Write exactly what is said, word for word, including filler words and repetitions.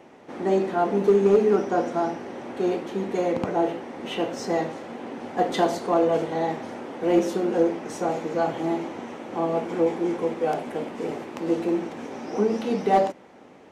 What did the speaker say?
नहीं था। मुझे यही होता था कि ठीक है, बड़ा शख्स है, अच्छा स्कॉलर है, रईसुल असातिज़ा हैं और लोग उनको प्यार करते हैं, लेकिन उनकी डेथ